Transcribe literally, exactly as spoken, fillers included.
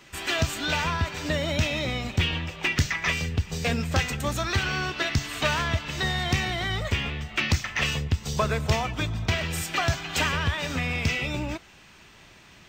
But they fought with expert timing.